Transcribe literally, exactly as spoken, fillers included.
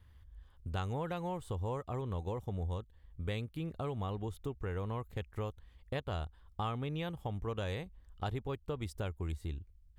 ডাঙৰ ডাঙৰ চহৰ আৰু নগৰসমূহত বেংকিং আৰু মালবস্তু প্ৰেৰণৰ ক্ষেত্ৰত এটা আৰ্মেনিয়ান সম্প্ৰদায়ে আধিপত্য বিস্তাৰ কৰিছিল।